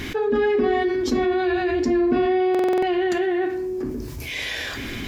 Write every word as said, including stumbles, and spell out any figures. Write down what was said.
I venture to live.